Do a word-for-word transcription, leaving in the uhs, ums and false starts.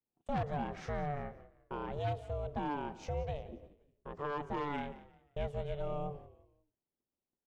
作者是啊耶稣的兄弟啊，他在耶稣基督